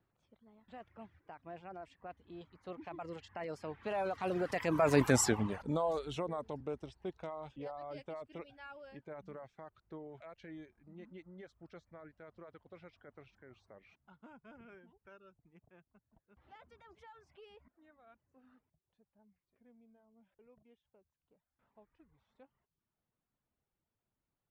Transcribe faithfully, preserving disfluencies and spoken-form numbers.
Rzadko. Tak, moja żona na przykład i, i córka bardzo dużo czytają, są wspierają lokalną bibliotekę bardzo intensywnie. No, żona to beletrystyka, ja literatura, literatura faktu, raczej nie, nie, nie współczesna literatura, tylko troszeczkę, troszeczkę już starsza. Teraz nie. Ja czytam książki. Nie bardzo. Czytam kryminały. Lubię szwedzkie. Oczywiście.